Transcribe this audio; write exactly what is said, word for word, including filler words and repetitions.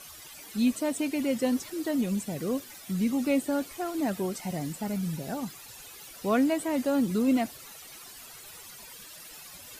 이 차 세계대전 참전 용사로 미국에서 태어나고 자란 사람인데요. 원래 살던 노인 앞